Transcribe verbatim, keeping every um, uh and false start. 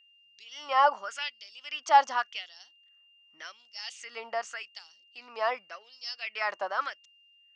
ಬಿಲ್ನ್ಯಾಗ ಹೊಸ delivery charge ಹಾಕ್ಯಾರ. ನಮ್ ಗ್ಯಾಸ್ ಸಿಲಿಂಡರ್ ಸೈತ ಇನ್ ಮ್ಯಾಲ್ ಡೌಲ್ನ್ಯಾಗ ಅಡ್ಯಾಡ್ತದ ಮತ್